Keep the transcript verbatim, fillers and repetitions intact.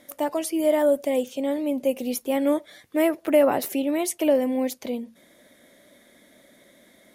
Está considerado tradicionalmente cristiano, no hay pruebas firmes que lo demuestren.